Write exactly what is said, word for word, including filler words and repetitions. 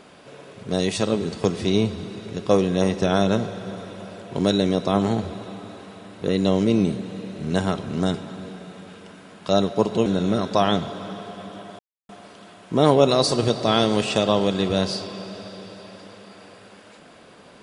ما يشرب يدخل فيه لقول الله تعالى ومن لم يطعمه فإنه مني النهر الماء. قال القرطبي إن الماء طعام. ما هو الأصل في الطعام والشراب واللباس؟